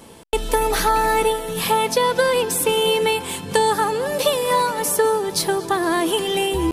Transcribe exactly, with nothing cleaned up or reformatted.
तुम्हारी है जब इसी में तो हम भी आंसू छुपा ही ले।